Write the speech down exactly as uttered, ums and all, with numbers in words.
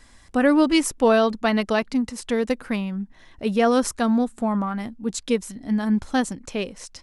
Butter will be spoiled by neglecting to stir the cream. A yellow scum will form on it, which gives it an unpleasant taste.